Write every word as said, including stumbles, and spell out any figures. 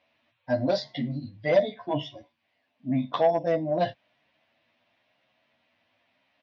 And listen to me very closely. We call them lifts.